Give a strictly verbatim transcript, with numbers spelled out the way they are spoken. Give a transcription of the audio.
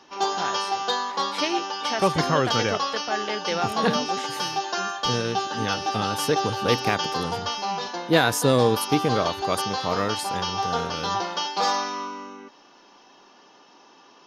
Karşı. Şey Cost me courage, my dear. uh, yeah, uh, sick with late capitalism. Yeah, so speaking of cosmic horrors and uh,